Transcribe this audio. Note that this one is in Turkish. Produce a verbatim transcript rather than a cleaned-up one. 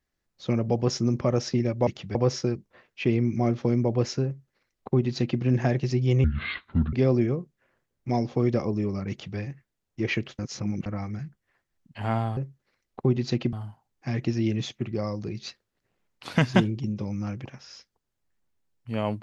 Sonra babasının parasıyla ba- babası şeyin Malfoy'un babası Quidditch ekibinin herkese yeni bilgi alıyor. Malfoy'u da alıyorlar ekibe. Yaşı tutan rağmen. Ha. Quidditch ekibi ha. herkese yeni süpürge aldığı için. Zengindi onlar biraz. Ya